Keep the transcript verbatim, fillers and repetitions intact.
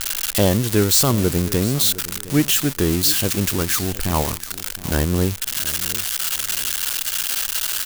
And there are some living things which with these have intellectual power, namely